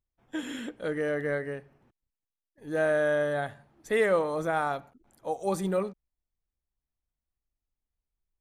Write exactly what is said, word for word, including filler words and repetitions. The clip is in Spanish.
Ok, ok, ok. Ya, ya, ya. Sí, o, o sea, o, o si no,